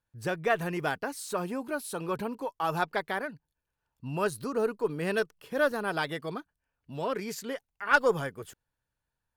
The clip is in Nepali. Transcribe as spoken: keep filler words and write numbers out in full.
जग्गाधनीबाट सहयोग र सङ्गठनको अभावका कारण मजदुरहरूको मेहनत खेर जान लागेकोमा म रिसले आगो भएको छु।